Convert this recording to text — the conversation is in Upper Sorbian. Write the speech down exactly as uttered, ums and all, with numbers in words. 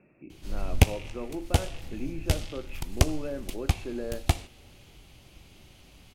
Na wobzoru pak bliža so ćmowe mróčele.